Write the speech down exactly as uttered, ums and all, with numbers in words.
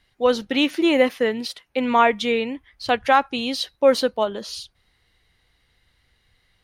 was briefly referenced in Marjane Satrapi's Persepolis.